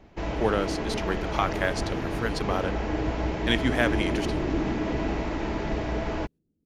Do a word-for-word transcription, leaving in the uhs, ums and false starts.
support us is to rate the podcast, tell your friends about it. And if you have any interest in